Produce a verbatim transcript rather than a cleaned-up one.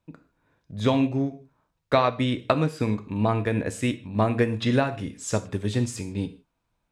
ꯖꯣꯡꯒꯨ, ꯀꯥꯕꯤ ꯑꯃꯁꯨꯡ ꯃꯥꯡꯒꯟ ꯑꯁꯤ ꯃꯥꯡꯒꯟ ꯖꯤꯂꯥꯒꯤ ꯁꯕꯗꯤꯚꯤꯖꯟꯁꯤꯡꯅꯤ꯫